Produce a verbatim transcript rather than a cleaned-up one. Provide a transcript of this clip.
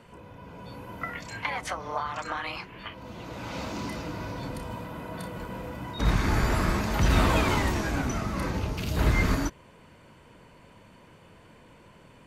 And it's a lot of money.